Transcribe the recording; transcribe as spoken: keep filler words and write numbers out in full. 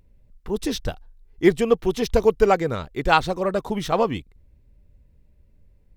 প্রচেষ্টা? এর জন্য প্রচেষ্টা করতে লাগে না, এটা আশা করাটা খুবই স্বাভাবিক।